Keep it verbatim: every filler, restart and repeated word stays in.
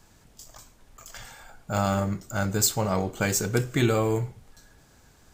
Um, and this one I will place a bit below.